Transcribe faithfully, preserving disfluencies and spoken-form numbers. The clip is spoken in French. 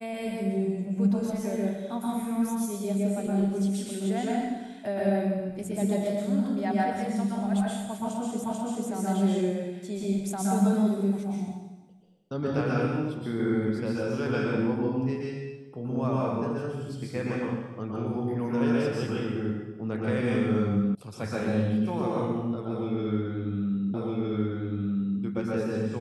d'une potentielle influence qui est exercée par les molécules sur le gène. Euh, et c'est pas le cas de tout le monde, mais après, moi, je, franchement, je pense que c'est un âge qui c'est un bon moment de changement. Non, mais t'as raison, parce que c'est assez vrai, la volonté, pour moi, ce serait quand même un, un gros recul en arrière. C'est vrai qu'on a quand même. Enfin, ça a quand même du temps avant de passer à la